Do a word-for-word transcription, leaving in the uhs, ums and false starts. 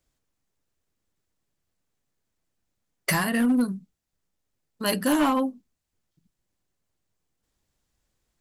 Caramba, legal.